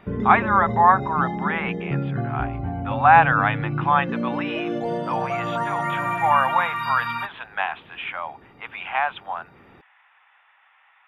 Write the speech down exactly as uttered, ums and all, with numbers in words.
Either a bark or a brig, answered I. The latter I'm inclined to believe, though he is still too far away for his mizzenmast to show, if he has one.